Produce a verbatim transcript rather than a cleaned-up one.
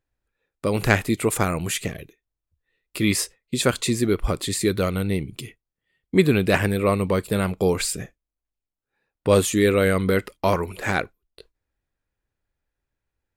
و اون تهدید رو فراموش کرده. کریس هیچ وقت چیزی به پاتریس یا دانا نمیگه. میدونه دهن ران و باگدن هم قرصه. بازجوی رایان برت آرومتر بود.